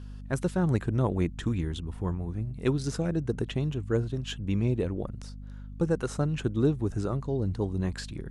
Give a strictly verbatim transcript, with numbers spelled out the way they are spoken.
As the family could not wait two years before moving, it was decided that the change of residence should be made at once, but that the son should live with his uncle until the next year.